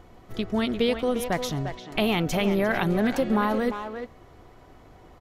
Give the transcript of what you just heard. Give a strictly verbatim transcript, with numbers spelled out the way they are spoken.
Point vehicle inspection and ten-year unlimited mileage.